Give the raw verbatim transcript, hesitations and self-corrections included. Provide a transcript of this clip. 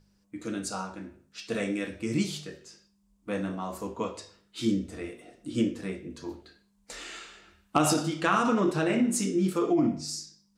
Wir können sagen, strenger gerichtet, wenn er mal vor Gott hintre hintreten tut. Also die Gaben und Talente sind nie für uns.